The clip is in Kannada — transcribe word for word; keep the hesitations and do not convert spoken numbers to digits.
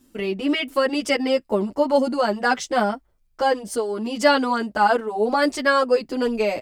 ರೆಡಿಮೇಡ್ ಫರ್ನಿಚರ್‌ನೇ ಕೊಂಡ್ಕೋಬಹುದು ಅಂದಾಕ್ಷಣ ಕನ್ಸೋ ನಿಜಾನೋ ಅಂತ ರೋಮಾಂಚನ ಆಗೋಯ್ತು ನಂಗೆ.